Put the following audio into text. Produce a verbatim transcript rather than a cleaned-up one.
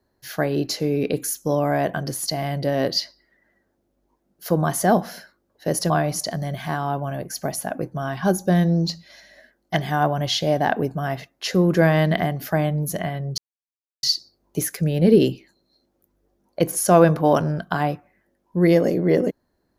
free to explore it, understand it for myself, first and foremost, and then how I want to express that with my husband and how I want to share that with my children and friends and this community. It's so important. I really, really